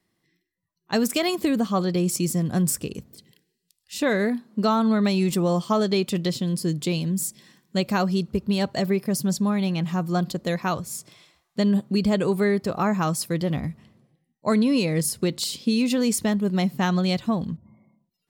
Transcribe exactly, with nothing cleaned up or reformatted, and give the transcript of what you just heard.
I was getting through the holiday season unscathed. Sure, gone were my usual holiday traditions with James, like how he'd pick me up every Christmas morning and have lunch at their house. Then we'd head over to our house for dinner. Or New Year's, which he usually spent with my family at home.